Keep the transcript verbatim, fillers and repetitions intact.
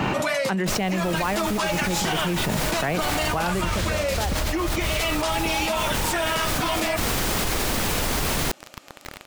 understanding, well, why don't people just take medication, right? Why don't they just take it? But you getting money all the time.